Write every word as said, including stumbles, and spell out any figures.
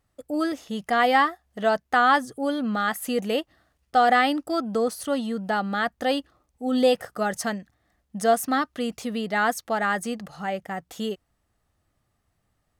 उल हिकाया र ताज उल मासिरले तराइनको दोस्रो युद्ध मात्रै उल्लेख गर्छन् जसमा पृथ्वीराज पराजित भएका थिए।